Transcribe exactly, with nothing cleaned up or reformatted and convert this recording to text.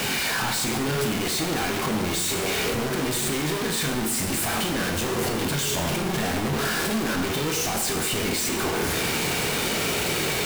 assicurativi e similari connessi e nonché le spese per servizi di facchinaggio o di trasporto interno nell'ambito dello spazio fieristico.